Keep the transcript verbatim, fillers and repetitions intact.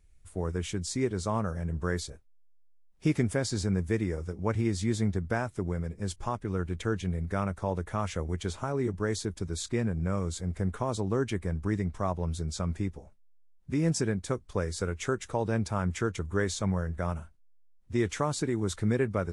for they should see it as honor and embrace it. He confesses in the video that what he is using to bath the women is popular detergent in Ghana called Akasha, which is highly abrasive to the skin and nose and can cause allergic and breathing problems in some people. The incident took place at a church called End Time Church of Grace somewhere in Ghana. The atrocity was committed by the